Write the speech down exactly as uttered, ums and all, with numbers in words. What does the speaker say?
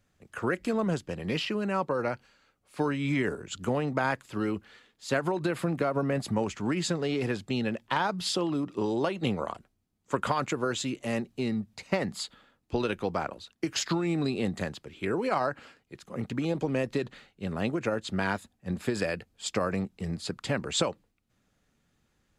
And curriculum has been an issue in Alberta for years, going back through several different governments. Most recently, it has been an absolute lightning rod for controversy and intense political battles. Extremely intense. But here we are. It's going to be implemented in language arts, math, and phys ed starting in September. So